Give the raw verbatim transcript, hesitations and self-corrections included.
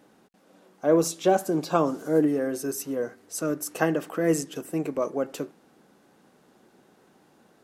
I was just in town earlier this year, so it's kind of crazy to think about what took